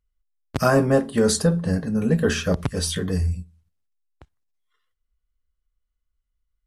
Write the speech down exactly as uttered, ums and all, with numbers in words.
I met your stepdad in the liquor shop yesterday.